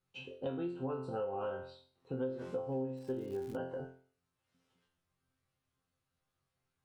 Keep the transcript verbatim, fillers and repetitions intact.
at least once in our lives, to visit the holy city of Mecca.